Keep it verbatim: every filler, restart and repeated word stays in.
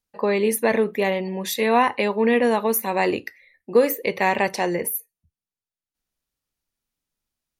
Donostiako elizbarrutiaren museoa egunero dago zabalik, goiz eta arratsaldez.